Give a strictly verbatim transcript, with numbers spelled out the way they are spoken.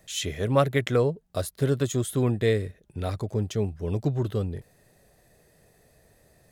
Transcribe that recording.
Share మార్కెట్లో అస్థిరత చూస్తూ ఉంటే నాకు కొంచెం వణుకు పుడుతోంది.